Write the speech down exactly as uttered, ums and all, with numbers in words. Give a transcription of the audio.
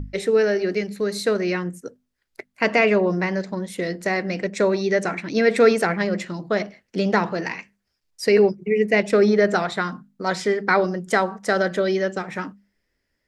也是为了有点作秀的样子。他带着我们班的同学在每个周一的早上，因为周一早上有晨会，领导会来，所以我们就是在周一的早上，老师把我们叫叫到周一的早上，